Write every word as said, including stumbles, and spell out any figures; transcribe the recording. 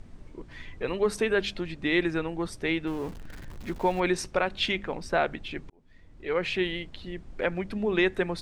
Eu não gostei da atitude deles, eu não gostei do de como eles praticam, sabe? Tipo, eu achei que é muito muleta emocional